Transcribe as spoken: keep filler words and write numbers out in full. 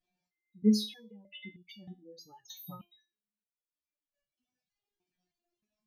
This turned out to be Chandler's last fight.